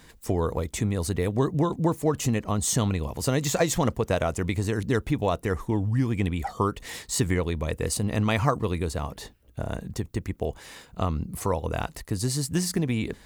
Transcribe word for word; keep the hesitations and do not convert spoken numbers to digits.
for like two meals a day. We're we're we're fortunate on so many levels, and I just I just want to put that out there because there there are people out there who are really going to be hurt severely by this, and and my heart really goes out uh, to to people um, for all of that, because this is this is going to be